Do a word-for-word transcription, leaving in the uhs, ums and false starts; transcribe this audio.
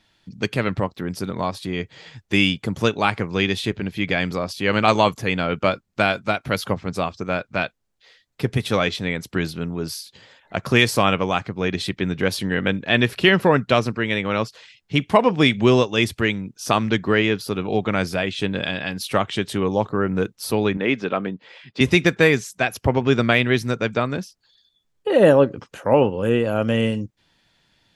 the Kevin Proctor incident last year, the complete lack of leadership in a few games last year. I mean, I love Tino, but that that press conference after that, that capitulation against Brisbane was a clear sign of a lack of leadership in the dressing room. And and if Kieran Foran doesn't bring anyone else, he probably will at least bring some degree of sort of organization and, and structure to a locker room that sorely needs it. I mean, do you think that there's that's probably the main reason that they've done this? Yeah, like probably. I mean,